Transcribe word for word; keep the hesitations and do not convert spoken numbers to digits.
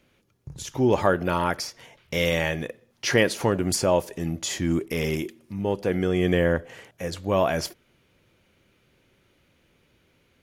School of Hard Knocks and transformed himself into a multimillionaire as well as